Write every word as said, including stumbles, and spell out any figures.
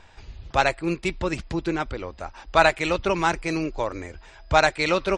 para que un tipo dispute una pelota, para que el otro marque en un córner, para que el otro